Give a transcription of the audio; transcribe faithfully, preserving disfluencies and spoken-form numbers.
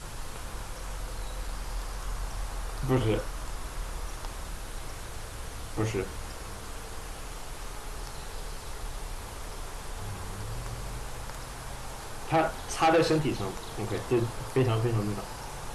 不是，不是，它插在身体上 ，OK， 这非常非常重要。